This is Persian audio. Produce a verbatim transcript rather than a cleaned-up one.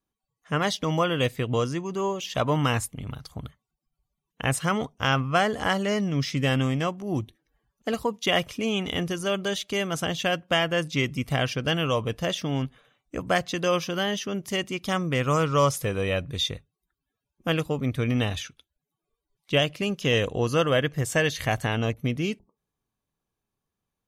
همش دنبال رفیق بازی بود و شبا مست می اومد خونه. از همون اول اهل نوشیدن و اینا بود، ولی خب جکلین انتظار داشت که مثلا شاید بعد از جدی تر شدن رابطهشون یا بچه دار شدنشون تد یکم به راه راست هدایت بشه، ولی خب اینطوری نشد. جکلین که اوضاع رو برای پسرش خطرناک میدید